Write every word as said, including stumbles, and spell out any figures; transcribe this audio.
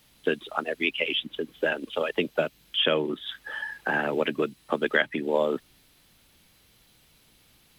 on every occasion since then. So I think that shows uh, what a good public rep he was.